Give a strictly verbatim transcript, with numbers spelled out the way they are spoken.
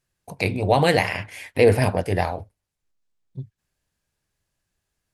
có kiểu như quá mới lạ để mình phải học lại từ đầu.